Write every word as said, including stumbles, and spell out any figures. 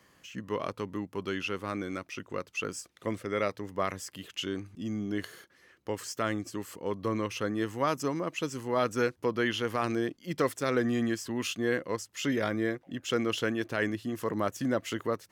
bo a to był podejrzewany na przykład przez konfederatów barskich czy innych powstańców o donoszenie władzom, a przez władzę podejrzewany, i to wcale nie niesłusznie, o sprzyjanie i przenoszenie tajnych informacji, na przykład